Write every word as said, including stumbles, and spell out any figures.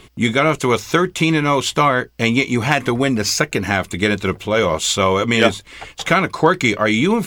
You got off to a thirteen and oh start, and yet you had to win the second half to get into the playoffs. So, I mean, yeah. it's, it's kind of quirky. Are you